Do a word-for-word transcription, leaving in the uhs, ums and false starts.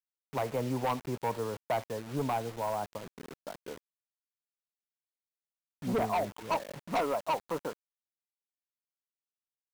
like, and you want people to respect it, you might as well act like you respect it. You yeah, oh, oh, right, right, oh, for sure.